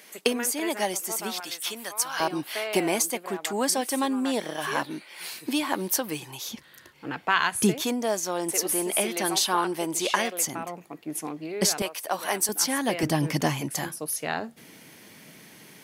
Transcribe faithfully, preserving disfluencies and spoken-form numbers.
Im Senegal ist es wichtig, Kinder zu haben. Gemäß der Kultur sollte man mehrere haben. Wir haben zu wenig. Die Kinder sollen zu den Eltern schauen, wenn sie alt sind. Es steckt auch ein sozialer Gedanke dahinter.